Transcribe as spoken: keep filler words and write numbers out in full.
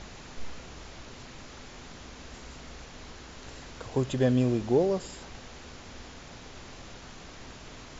Какой у тебя милый голос!